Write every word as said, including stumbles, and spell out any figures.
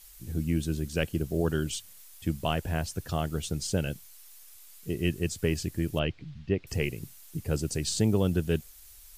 who uses executive orders to bypass the Congress and Senate. It, it's basically like dictating, because it's a single individual